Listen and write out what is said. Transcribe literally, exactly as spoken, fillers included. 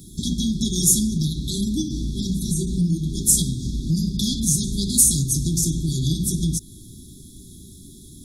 Interessa mudar algo ou fazer com muita petição. Não todos é conhecido. Você tem que ser coerente, você tem que ser